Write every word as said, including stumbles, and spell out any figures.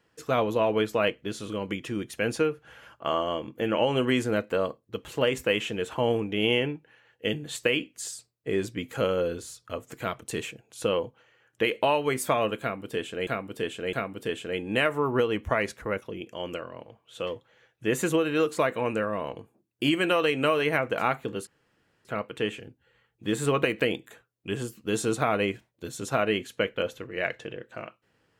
Cloud was always like, this is going to be too expensive. Um, and the only reason that the, the PlayStation is honed in in the States is because of the competition. So they always follow the competition, a competition, a competition. They never really price correctly on their own. So this is what it looks like on their own. Even though they know they have the Oculus competition, this is what they think. This is this is how they this is how they expect us to react to their con